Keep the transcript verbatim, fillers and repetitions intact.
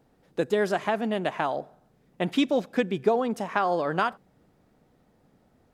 that there's a heaven and a hell, and people could be going to hell or not.